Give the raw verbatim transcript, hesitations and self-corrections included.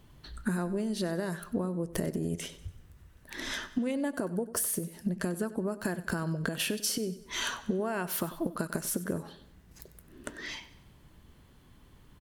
ahabw'enjara waaba otariire. Mbwenu akabokisi nikaza kuba kari ka mugasho ki waafa okakasigaho?